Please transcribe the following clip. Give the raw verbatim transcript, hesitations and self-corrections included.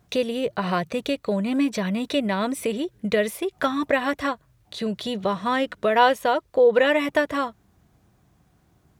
के लिए अहाते के कोने में जाने के नाम से ही डर से कांप रहा था, क्योंकि वहाँ एक बड़ा सा कोबरा रहता था।